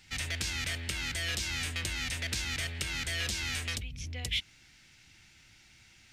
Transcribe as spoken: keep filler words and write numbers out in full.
Speed seduction.